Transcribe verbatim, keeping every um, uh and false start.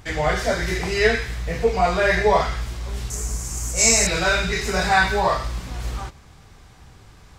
anymore. I just have to get here and put my leg what? In and let them get to the half what?